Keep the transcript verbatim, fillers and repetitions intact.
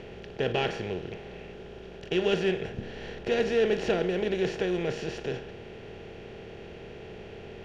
that boxing movie. It wasn't, God damn it, Tommy, I'm gonna go stay with my sister.